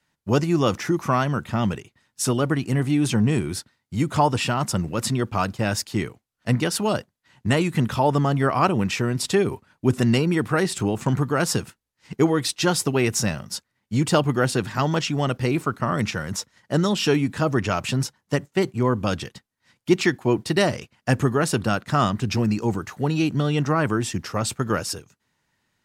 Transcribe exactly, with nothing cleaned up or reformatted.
Whether you love true crime or comedy, celebrity interviews or news, you call the shots on what's in your podcast queue. And guess what? Now you can call them on your auto insurance too with the Name Your Price tool from Progressive. It works just the way it sounds. You tell Progressive how much you want to pay for car insurance, and they'll show you coverage options that fit your budget. Get your quote today at Progressive dot com to join the over twenty-eight million drivers who trust Progressive.